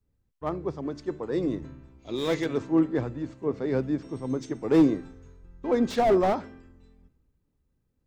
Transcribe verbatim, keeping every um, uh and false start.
कुरान को समझ के पढ़ेंगे, अल्लाह के रसूल की हदीस को, सही हदीस को समझ के पढ़ेंगे, तो इंशाअल्लाह